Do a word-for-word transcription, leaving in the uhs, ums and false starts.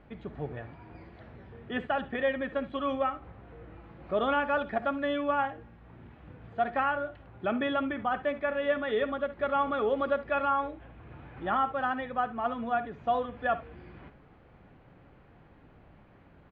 चुप हो गया। इस साल फिर एडमिशन शुरू हुआ, कोरोना काल ख़त्म नहीं हुआ है। सरकार लंबी लंबी बातें कर रही है, मैं ये मदद कर रहा हूँ, मैं वो मदद कर रहा हूँ। यहाँ पर आने के बाद मालूम हुआ कि सौ रुपया